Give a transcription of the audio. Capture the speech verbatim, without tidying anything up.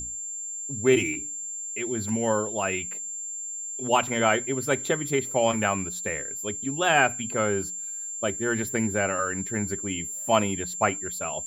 witty. It was more like watching a guy. It was like Chevy Chase falling down the stairs. Like you laugh because like there are just things that are intrinsically funny despite yourself.